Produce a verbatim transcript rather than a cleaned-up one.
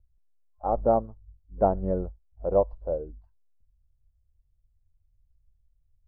Adam Daniel Rothfeld.